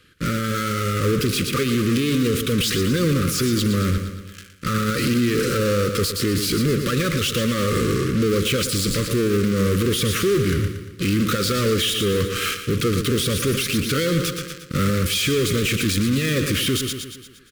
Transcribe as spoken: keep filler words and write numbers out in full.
э, вот эти проявления, в том числе неонацизма, э, и, э, так сказать, ну, понятно, что она была часто запакована в русофобию, и им казалось, что вот этот русофобский тренд э, все, значит, изменяет, и все